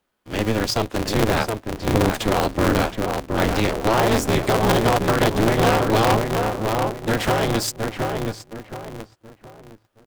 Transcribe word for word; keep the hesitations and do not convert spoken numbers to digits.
Maybe there's something to that. Something to move to Alberta idea. Why is the government in Alberta doing that? Well, they're trying to. They're trying to. They're trying to.